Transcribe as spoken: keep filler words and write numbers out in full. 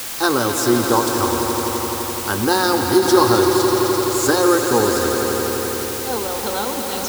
L L C dot com. And now, here's your host, Sarah Causey. Hello, hello. Thanks